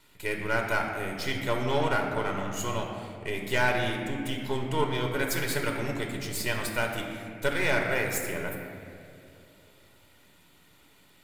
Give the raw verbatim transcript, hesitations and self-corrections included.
che è durata eh, circa un'ora. Ancora non sono eh, chiari tutti i contorni dell'operazione, sembra comunque che ci siano stati tre arresti alla